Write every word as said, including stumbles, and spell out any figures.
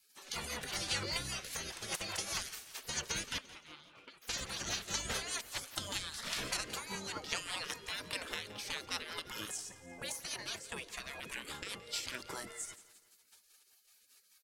We stand next to each other with our hot chocolates.